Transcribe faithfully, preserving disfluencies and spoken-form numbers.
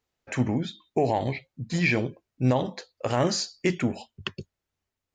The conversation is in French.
Toulouse, Orange, Dijon, Nantes, Reims et Tours.